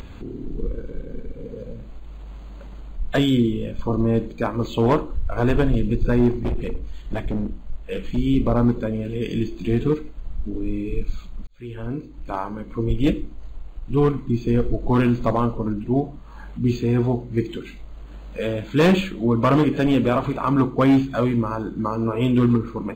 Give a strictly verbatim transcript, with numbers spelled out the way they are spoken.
اي فورمات بتعمل صور غالبا هي بتسيف في بي، لكن في برامج تانية اللي هي الستريتور وفري هاند بتاع مايكروميديا دول بيسيف، وكورل طبعا كورل درو بيسيفوا فيكتور. فلاش والبرامج التانية بيعرفوا يتعاملوا كويس قوي مع مع النوعين دول من الفورمات.